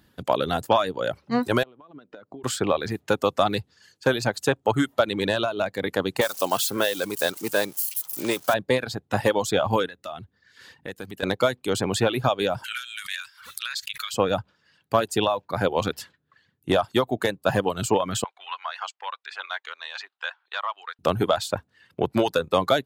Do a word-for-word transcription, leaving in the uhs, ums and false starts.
paljon näitä vaivoja. Mm. Ja meillä oli valmentajakurssilla, oli sitten tota, niin sen lisäksi Seppo Hyppä-niminen eläinlääkäri kävi kertomassa meille, miten, miten niin päin persettä hevosia hoidetaan. Että miten ne kaikki on semmoisia lihavia, löllyviä läskikasoja, paitsi laukkahevoset. Ja joku kenttähevonen Suomessa on kuulemma ihan sporttisen näköinen ja sitten ja ravurit on hyvässä, mutta muuten on kaikki